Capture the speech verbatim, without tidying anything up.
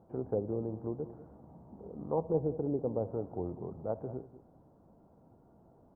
everyone included, not necessarily compassionate cold goat. That is